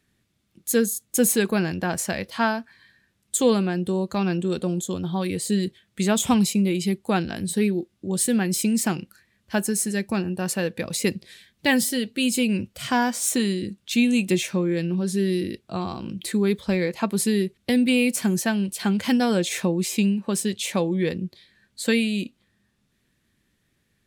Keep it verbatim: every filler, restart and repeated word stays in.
这这次的灌篮大赛，他做了蛮多高难度的动作，然后也是比较创新的一些灌篮，所以我我是蛮欣赏他这次在灌篮大赛的表现。但是毕竟他是 G League 的球员，或是嗯 two-way player， 他不是 N B A 场上常看到的球星或是球员，所以